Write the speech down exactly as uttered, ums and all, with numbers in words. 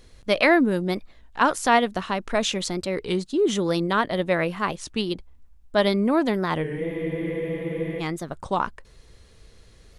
The air movement outside of the high-pressure center is usually not at a very high speed, but in northern latitudes, hands of a clock.